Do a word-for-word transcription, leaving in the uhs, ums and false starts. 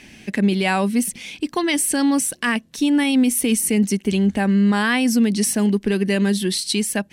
Camille Alves, e começamos aqui na M seiscentos e trinta mais uma edição do programa Justiça